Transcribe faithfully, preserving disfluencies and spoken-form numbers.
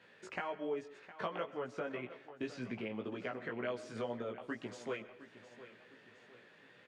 Cowboys coming up on Sunday. This is the game of the week. I don't care what else is on the freaking slate.